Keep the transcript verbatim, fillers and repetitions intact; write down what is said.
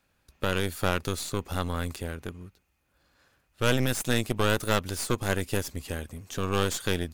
برای فردا صبح هماهنگ کرده بود، ولی مثل اینکه باید قبل صبح حرکت میکردیم چون راهش خیلی